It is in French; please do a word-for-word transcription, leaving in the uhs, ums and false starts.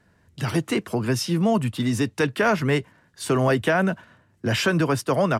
d'arrêter progressivement d'utiliser de tels cages, mais selon ICANN, la chaîne de restaurants n'a